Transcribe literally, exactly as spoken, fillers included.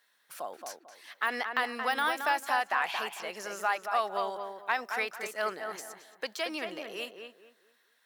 fault. And, and, and when, when I first heard that, I hated it because I was like, oh, well, I haven't created this illness. But genuinely,